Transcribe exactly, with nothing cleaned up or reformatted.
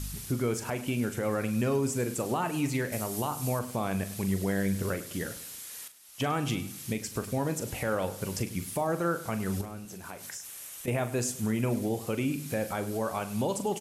who goes hiking or trail running knows that it's a lot easier and a lot more fun when you're wearing the right gear. Janji makes performance apparel that'll take you farther on your runs and hikes. They have this merino wool hoodie that I wore on multiple